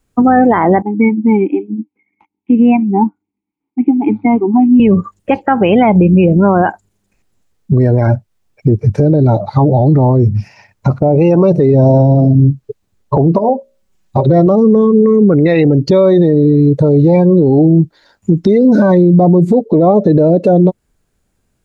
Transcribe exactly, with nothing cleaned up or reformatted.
Với lại là ban đêm thì em chơi game nữa. Nói chung là em chơi cũng hơi nhiều. Chắc có vẻ là bị nghiện rồi ạ. Nghiện à? Thì, thì thế này là không ổn rồi. Thật ra game ấy thì uh, cũng tốt. Thật ra nó, nó, nó mình ngày mình chơi thì thời gian dụ một tiếng hai ba mươi phút rồi đó thì đỡ cho nó